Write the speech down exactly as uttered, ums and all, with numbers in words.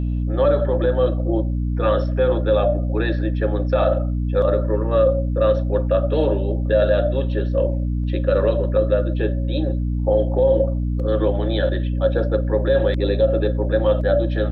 Nu are o problemă cu transferul de la București, să zicem, în țară, ci are o problemă transportatorul de a le aduce sau cei care au luat contract de a aduce din Hong Kong în România. Deci această problemă e legată de problema de a aduce în